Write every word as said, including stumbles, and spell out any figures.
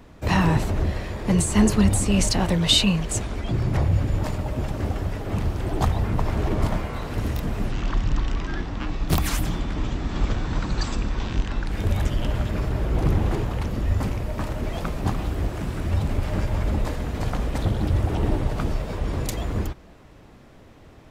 path and sends what it sees to other machines.